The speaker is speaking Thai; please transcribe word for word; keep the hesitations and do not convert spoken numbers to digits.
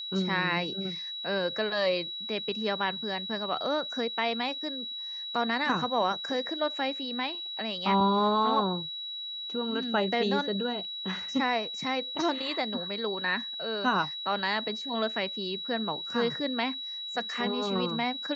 อืใช่มเออก็เลยได้ไปเที่ยวบ้านเพื่อนเพื่อนก็บอกเออเคยไปไหมขึ้นตอนนั้นอ่ะเขาบอกค่ะว่าเคยขึ้นรถไฟฟรีไหมอะไรอย่างอ๋อเงี้ยเขาบอกช่วงอืมรถไฟฟรีแต่ตอนซะด้วย ใช่ใช่ตอนนี้แต่หนูไม่รู้นะเออค่ะตอนนั้นเป็นช่วงรถไฟฟรีเพื่อนบอกเคยขึ้นค่ะไหมสักครั้งในชีวิตไหมอ๋อ